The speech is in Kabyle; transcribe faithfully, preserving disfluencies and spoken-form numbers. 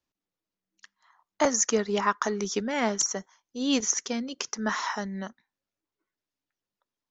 Azger yeɛqel gma-s, yid-s kan i yetmeḥḥen.